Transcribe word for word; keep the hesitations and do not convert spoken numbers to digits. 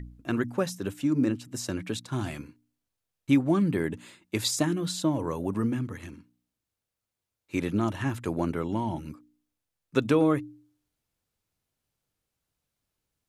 and requested a few minutes of the senator's time. He wondered if Sanosoro would remember him. He did not have to wonder long. The door